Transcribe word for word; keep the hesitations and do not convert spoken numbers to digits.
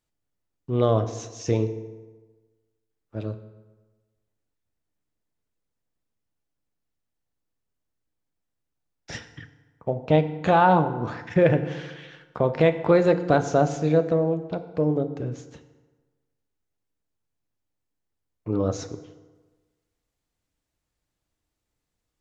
Nossa, sim. Era... Qualquer carro, qualquer coisa que passasse, você já tomava um tapão na testa. Nossa,